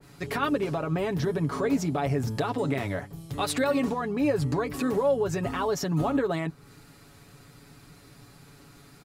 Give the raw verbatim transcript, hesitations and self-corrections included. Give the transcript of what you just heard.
the comedy about a man driven crazy by his doppelganger. Australian-born Mia's breakthrough role was in Alice in Wonderland.